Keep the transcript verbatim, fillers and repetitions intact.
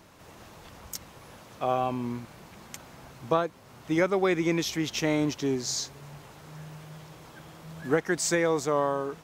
Um, but the other way the industry's changed is record sales are